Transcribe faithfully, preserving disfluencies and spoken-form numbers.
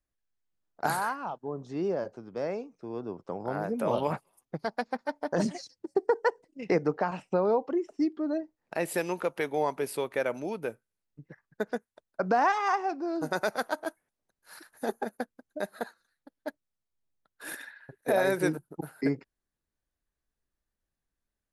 Ah, bom dia, tudo bem? Tudo. Então vamos Ah, então embora. vamos. Educação é o princípio, né? Aí você nunca pegou uma pessoa que era muda? Dado! Aí É, você você- descobriu